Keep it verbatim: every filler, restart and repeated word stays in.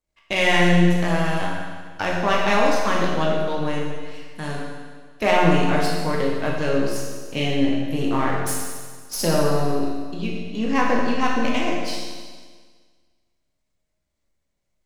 And uh, I find I always find it wonderful when um, family are supportive of those in the arts. So you you have a, you have an edge.